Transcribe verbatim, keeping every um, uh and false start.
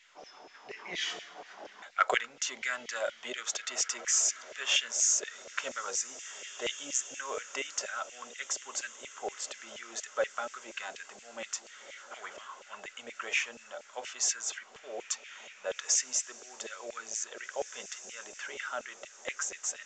the issue. According to Uganda Bureau of Statistics, Patience Kembabazi, there is no data on exports and imports to be used by Bank of Uganda at the moment. However, on the immigration officer's report that since the border was reopened, nearly three hundred exits and